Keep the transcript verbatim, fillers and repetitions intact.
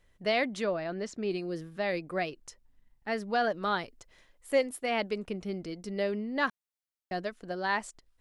Their joy on this meeting was very great, as well it might, since they had been contented to know nothing of each other for the last